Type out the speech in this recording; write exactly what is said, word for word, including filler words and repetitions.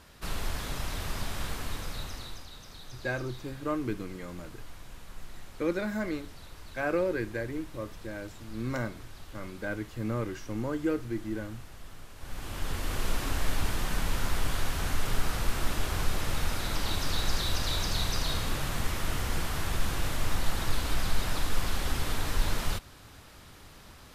در تهران به دنیا آمده. به خاطر همین قراره در این پادکست من هم در کنار شما یاد بگیرم